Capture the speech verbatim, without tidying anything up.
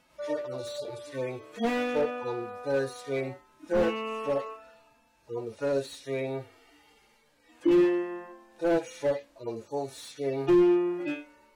foot on second string, foot on the third string, third fret on the first string, third fret on the fourth string,